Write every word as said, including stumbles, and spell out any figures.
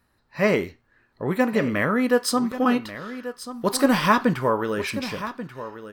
Hey, are we gonna get married at some point? What's gonna happen to our relationship?